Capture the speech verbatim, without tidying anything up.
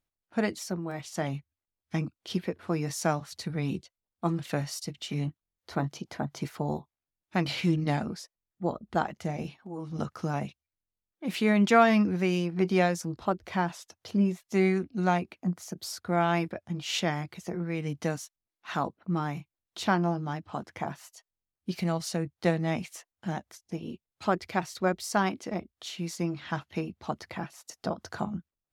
put it somewhere safe and keep it for yourself to read on the first of June twenty twenty-four. And who knows what that day will look like. If you're enjoying the videos and podcast, please do like and subscribe and share, because it really does help my channel and my podcast. You can also donate at the podcast website at choosing happy podcast dot com.